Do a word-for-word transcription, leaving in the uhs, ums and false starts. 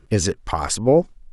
Is it possible?